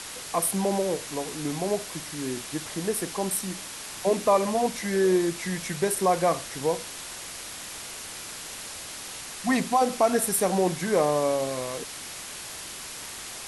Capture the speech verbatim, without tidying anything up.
à ce moment, le moment que tu es déprimé, c'est comme si mentalement tu es, tu, tu baisses la garde, tu vois. Oui, pas, pas nécessairement dû à